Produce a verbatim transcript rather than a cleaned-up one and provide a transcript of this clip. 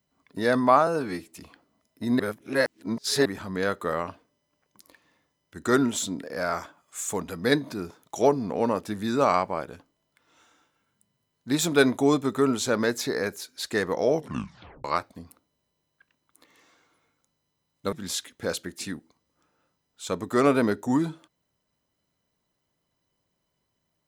Ja, meget vigtigt. I landet ser vi har med at gøre. Begyndelsen er fundamentet, grunden under det videre arbejde. Ligesom den gode begyndelse er med til at skabe orden og retning. Når vi vil perspektiv, så begynder det med Gud.